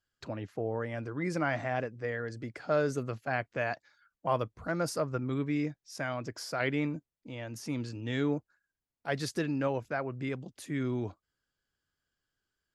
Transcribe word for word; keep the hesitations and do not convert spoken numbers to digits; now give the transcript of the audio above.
twenty-four. And the reason I had it there is because of the fact that while the premise of the movie sounds exciting and seems new, I just didn't know if that would be able to